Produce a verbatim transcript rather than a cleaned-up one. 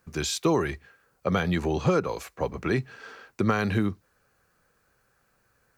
this story, a man you've all heard of, probably, the man who...